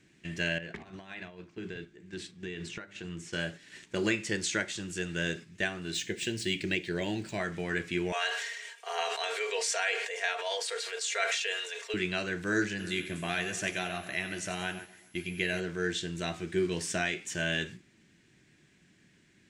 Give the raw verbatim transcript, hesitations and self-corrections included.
And uh, online, I'll include the the, the instructions, uh, the link to instructions in the down in the description, so you can make your own cardboard if you want. Um, on Google site, they have all sorts of instructions, including other versions you can buy. This I got off Amazon. You can get other versions off of Google site. Uh,